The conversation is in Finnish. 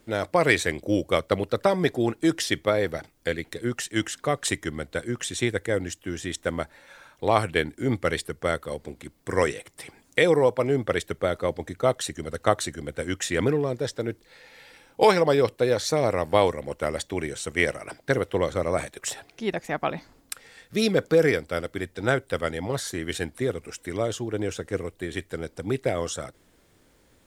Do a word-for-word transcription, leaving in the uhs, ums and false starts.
nämä parisen kuukautta, mutta tammikuun yksi päivä, eli yksi yksi kaksikymmentäyksi, siitä käynnistyy siis tämä Lahden ympäristöpääkaupunkiprojekti. Euroopan ympäristöpääkaupunki kaksituhattakaksikymmentäyksi, ja minulla on tästä nyt ohjelmajohtaja Saara Vauramo täällä studiossa vieraana. Tervetuloa Saara lähetykseen. Kiitoksia paljon. Viime perjantaina piditte näyttävän ja massiivisen tiedotustilaisuuden, jossa kerrottiin sitten, että mitä on saatu